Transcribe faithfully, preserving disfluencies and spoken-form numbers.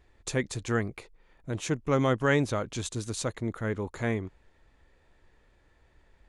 take to drink, and should blow my brains out just as the second cradle came.